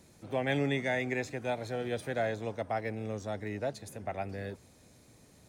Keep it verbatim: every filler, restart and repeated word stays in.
Actualment l'únic ingrés que té la reserva de biosfera és el que paguen els acreditats, que estem parlant de